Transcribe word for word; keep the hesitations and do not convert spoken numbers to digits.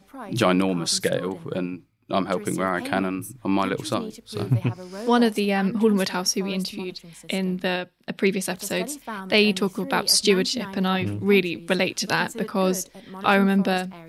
ginormous scale, and I'm helping where I can and on my little site. So. One of the um, Hall and Woodhouse who we interviewed in the uh, previous episodes, they talk about stewardship, and I really relate to that because I remember